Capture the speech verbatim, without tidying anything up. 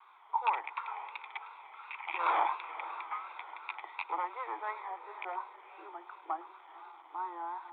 cord. So what I did is I had this, uh, you know, my, my, my, uh,